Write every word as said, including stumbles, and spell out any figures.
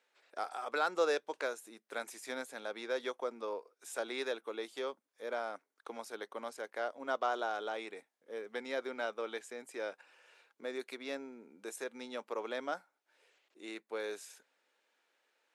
A- hablando de épocas y transiciones en la vida, yo cuando salí del colegio era, como se le conoce acá, una bala al aire. Eh, venía de una adolescencia medio que bien de ser niño problema y pues